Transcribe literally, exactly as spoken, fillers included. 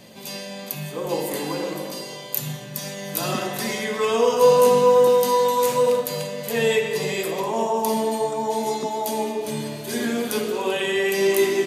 So farewell, country road, take me home to the place.